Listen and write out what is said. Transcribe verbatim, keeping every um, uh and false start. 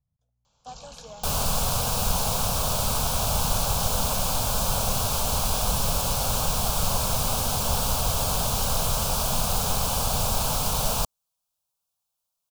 Patas de